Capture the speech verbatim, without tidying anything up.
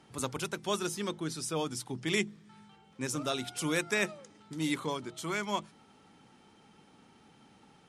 Za početak pozdrav svima koji su se ovdje skupili. Ne znam da li ih čujete, mi ih ovdje čujemo.